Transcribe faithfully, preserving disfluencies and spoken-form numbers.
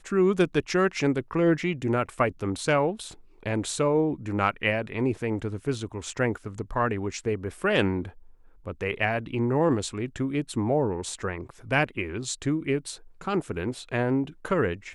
True that the church and the clergy do not fight themselves, and so do not add anything to the physical strength of the party which they befriend, but they add enormously to its moral strength, that is, to its confidence and courage.